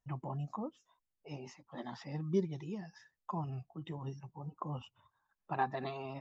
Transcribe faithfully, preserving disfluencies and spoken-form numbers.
hidropónicos, eh, se pueden hacer virguerías con cultivos hidropónicos para tener